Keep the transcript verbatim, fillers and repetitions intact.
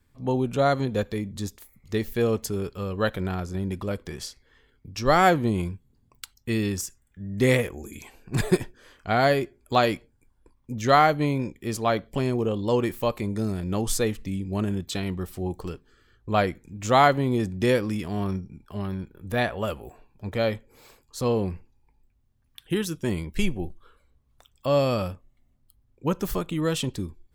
But with driving, that they just they fail to uh, recognize and they neglect this. Driving is deadly. All right, like driving is like playing with a loaded fucking gun, no safety, one in the chamber, full clip. Like driving is deadly on on that level. Okay, so here's the thing, people. Uh, what the fuck you rushing to?